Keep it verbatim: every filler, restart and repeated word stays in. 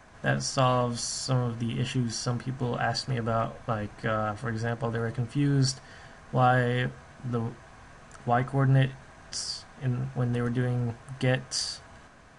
that solves some of the issues some people asked me about. Like, uh, for example, they were confused why the y coordinates in when they were doing get